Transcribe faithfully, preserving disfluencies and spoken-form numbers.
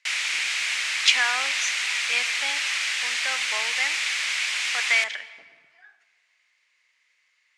Charles F. Bolden, J R